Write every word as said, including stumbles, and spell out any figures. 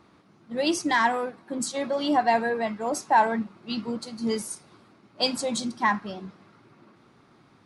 The race narrowed considerably, however, when Ross Perot rebooted his insurgent campaign.